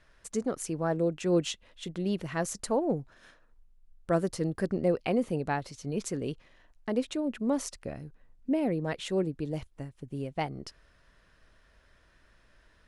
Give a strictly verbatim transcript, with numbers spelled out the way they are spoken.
did not see why Lord George should leave the house at all. Brotherton couldn't know anything about it in Italy, and if George must go, Mary might surely be left there for the event.